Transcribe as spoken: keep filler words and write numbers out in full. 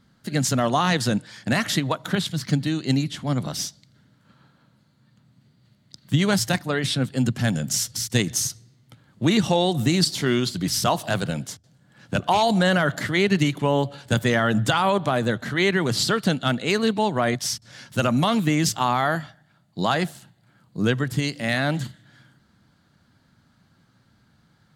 significance in our lives and, and actually what Christmas can do in each one of us. The U S Declaration of Independence states, "We hold these truths to be self-evident, that all men are created equal, that they are endowed by their Creator with certain unalienable rights, that among these are life, liberty, and